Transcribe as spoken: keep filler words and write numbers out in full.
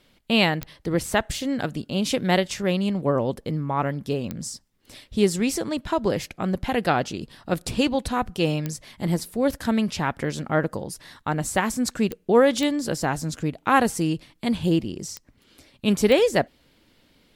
and the reception of the ancient Mediterranean world in modern games. He has recently published on the pedagogy of tabletop games and has forthcoming chapters and articles on Assassin's Creed Origins, Assassin's Creed Odyssey, and Hades. In today's episode,